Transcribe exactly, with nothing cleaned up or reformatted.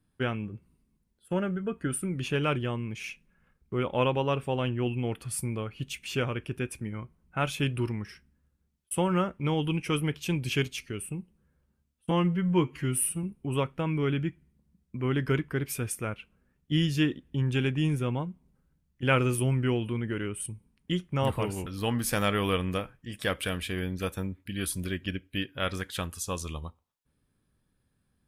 Uyandın. Sonra bir bakıyorsun bir şeyler yanlış. Böyle arabalar falan yolun ortasında, hiçbir şey hareket etmiyor. Her şey durmuş. Sonra ne olduğunu çözmek için dışarı çıkıyorsun. Sonra bir bakıyorsun uzaktan böyle bir böyle garip garip sesler. İyice incelediğin zaman ileride zombi olduğunu görüyorsun. İlk ne yaparsın? Zombi senaryolarında ilk yapacağım şey benim zaten biliyorsun direkt gidip bir erzak çantası hazırlamak.